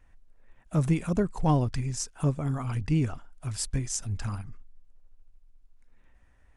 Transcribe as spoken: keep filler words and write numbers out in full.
of the other qualities of our idea of space and time.